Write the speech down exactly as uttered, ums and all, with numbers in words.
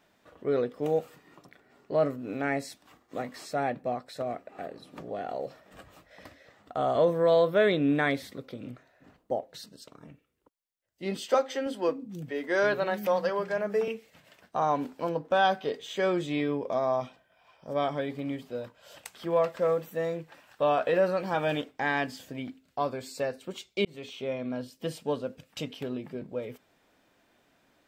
Really cool. A lot of nice, like, side box art as well. Uh, overall, very nice looking box design. The instructions were bigger than I thought they were gonna be. Um, on the back, it shows you uh, about how you can use the Q R code thing, but it doesn't have any ads for the other sets, which is a shame, as this was a particularly good way.